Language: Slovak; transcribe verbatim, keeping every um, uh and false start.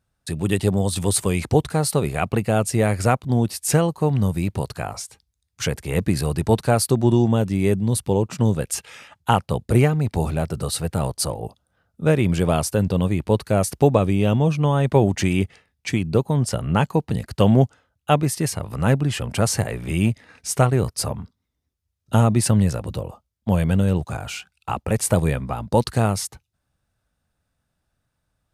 Si budete môcť vo svojich podcastových aplikáciách zapnúť celkom nový podcast. Všetky epizódy podcastu budú mať jednu spoločnú vec, a to priamy pohľad do sveta otcov. Verím, že vás tento nový podcast pobaví a možno aj poučí, či dokonca nakopne k tomu, aby ste sa v najbližšom čase aj vy stali otcom. A aby som nezabudol, moje meno je Lukáš a predstavujem vám podcast